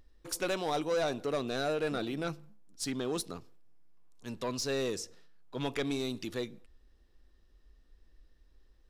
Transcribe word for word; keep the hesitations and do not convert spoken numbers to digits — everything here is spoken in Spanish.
extremo, algo de aventura, donde hay adrenalina, sí me gusta. Entonces, como que me identifiqué